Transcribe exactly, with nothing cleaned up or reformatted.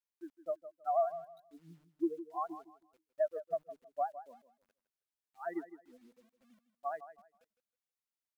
This is something I really audience never come to the platform. I didn't see anything.